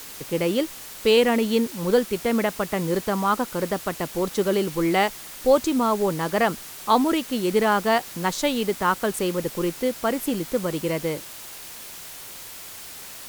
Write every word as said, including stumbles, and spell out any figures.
இதற்கிடையில், பேரணியின் முதல் திட்டமிடப்பட்ட நிறுத்தமாக கருதப்பட்ட போர்ச்சுகலில் உள்ள போர்ட்டிமாவோ நகரம் அமுரிக்கு எதிராக நஷ்டஈடு தாக்கல் செய்வது குறித்து பரிசீலித்து வருகிறது.